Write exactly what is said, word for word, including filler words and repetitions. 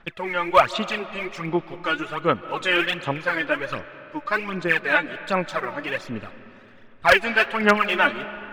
대통령과 시진핑 중국 국가주석은 어제 열린 정상회담에서 북한 문제에 대한 입장 차를 확인했습니다. 바이든 대통령은 이날